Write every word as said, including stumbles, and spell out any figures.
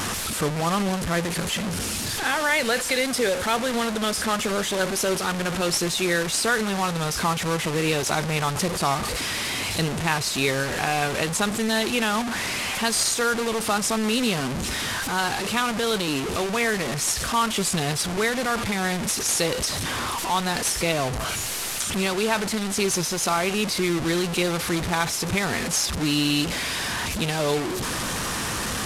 for one-on-one private coaching. All right, let's get into it. Probably one of the most controversial episodes I'm going to post this year. Certainly one of the most controversial videos I've made on TikTok in the past year. Uh, and something that, you know, has stirred a little fuss on Medium. Uh, accountability, awareness, consciousness. Where did our parents sit on that scale? You know, we have a tendency as a society to really give a free pass to parents. We, you know...